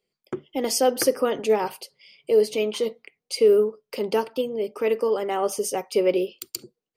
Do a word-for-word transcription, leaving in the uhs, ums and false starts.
In a subsequent draft, it was changed to "conducting the critical analysis activity".